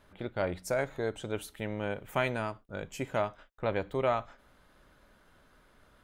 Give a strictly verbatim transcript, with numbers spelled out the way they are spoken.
Kilka ich cech, przede wszystkim fajna, cicha klawiatura.